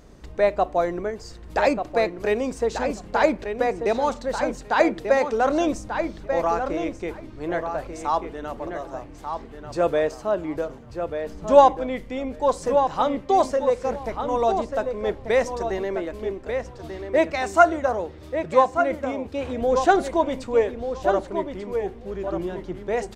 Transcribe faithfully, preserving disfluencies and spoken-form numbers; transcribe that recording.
Pack appointments, tight pack training sessions, tight pack demonstrations, tight pack learnings, tight pack और आके एक एक minute का हिसाब देना पड़ता था। जब ऐसा लीडर जब ऐसा जो अपनी टीम को सिद्धांतों से लेकर टेक्नोलॉजी तक में बेस्ट देने में यकीन बेस्ट देने में एक ऐसा लीडर हो जो अपनी टीम के इमोशंस को भी छुए और अपनी टीम को पूरी दुनिया की बेस्ट